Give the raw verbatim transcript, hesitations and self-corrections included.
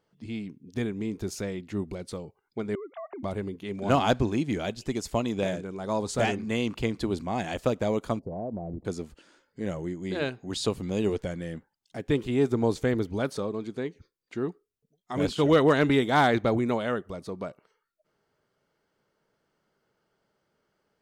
he didn't mean to say Drew Bledsoe when they were talking about him in game one. No, I believe you. I just think it's funny that and then, like all of a sudden that name came to his mind. I feel like that would come to our mind because of, you know, we, we, yeah. we're so familiar with that name. I think he is the most famous Bledsoe, don't you think, Drew? I mean, That's so we're, we're N B A guys, but we know Eric Bledsoe, but.